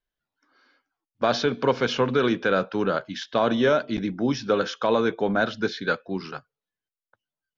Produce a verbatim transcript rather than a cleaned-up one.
Va ser professor de literatura, història i dibuix de l'Escola de Comerç de Siracusa.